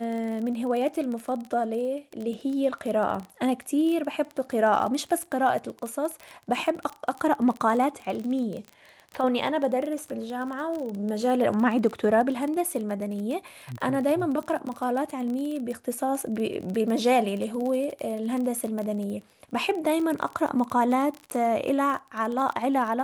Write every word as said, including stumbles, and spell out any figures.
من هواياتي المفضلة اللي هي القراءة. أنا كتير بحب القراءة، مش بس قراءة القصص، بحب أقرأ مقالات علمية. كوني أنا بدرس بالجامعة وبمجال معي دكتوراه بالهندسة المدنية، أنا دايما بقرأ مقالات علمية باختصاص بمجالي اللي هو الهندسة المدنية. بحب دايما أقرأ مقالات إلى علاقة